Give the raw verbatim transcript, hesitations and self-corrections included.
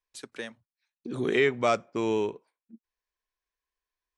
से प्रेम? देखो, एक बात तो